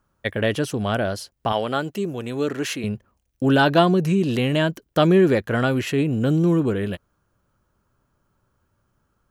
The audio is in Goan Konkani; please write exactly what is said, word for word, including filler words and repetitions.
शेंकड्याच्या सुमारास पावनांती मुनिवर ऋषीन उलागामधी लेण्यांत तमिळ व्याकरणाविशीं नन्नूळ बरयलें.